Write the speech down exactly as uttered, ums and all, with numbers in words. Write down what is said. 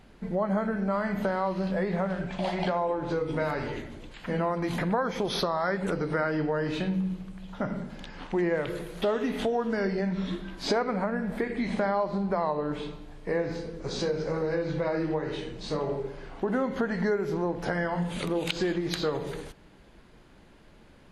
one hundred nine thousand eight hundred twenty dollars of value. And on the commercial side of the valuation, we have thirty-four million seven hundred fifty thousand dollars as assess, uh, as valuation. So we're doing pretty good as a little town, a little city. So